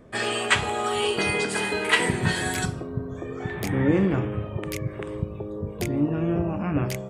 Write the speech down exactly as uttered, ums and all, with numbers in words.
Gawin lang. Gawin lang yung ano.